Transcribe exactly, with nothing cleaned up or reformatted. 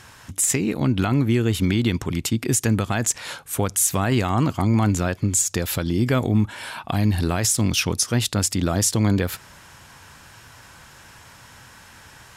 Zäh und langwierig Medienpolitik ist, denn bereits vor zwei Jahren rang man seitens der Verleger um ein Leistungsschutzrecht, das die Leistungen der